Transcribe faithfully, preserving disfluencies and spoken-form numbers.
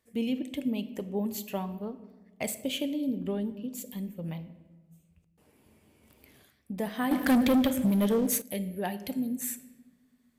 believed to make the bones stronger, especially in growing kids and women. The high content of minerals and vitamins